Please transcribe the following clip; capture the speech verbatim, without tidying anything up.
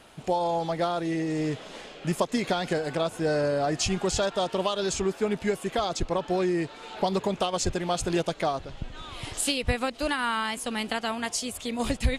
un po' magari di fatica anche grazie ai cinque set a trovare le soluzioni più efficaci, però poi quando contava siete rimaste lì attaccate. Sì, per fortuna insomma è entrata una Cischy molto